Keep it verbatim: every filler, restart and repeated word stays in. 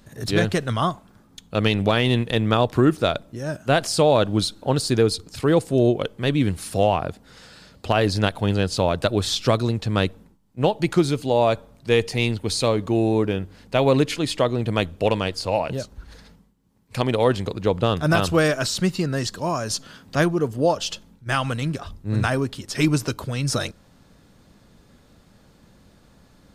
It's yeah. about getting them up. I mean, Wayne and, and Mal proved that. Yeah. That side was, honestly, there was three or four, maybe even five players in that Queensland side that were struggling to make, not because of like their teams were so good, and they were literally struggling to make bottom eight sides. Yep. Coming to Origin got the job done. And that's um, where a Smithy and these guys, they would have watched Mal Meninga when mm. they were kids. He was the Queensland